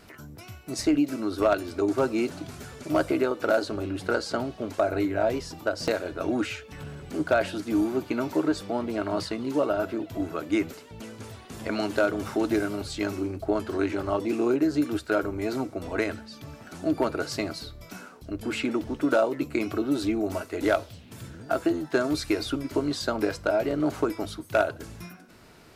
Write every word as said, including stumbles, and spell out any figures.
Inserido nos vales da Uvaguete, o material traz uma ilustração com parreirais da Serra Gaúcha, com cachos de uva que não correspondem à nossa inigualável Uvaguete. É montar um folder anunciando o encontro regional de loiras e ilustrar o mesmo com morenas. Um contrassenso, um cochilo cultural de quem produziu o material. Acreditamos que a subcomissão desta área não foi consultada.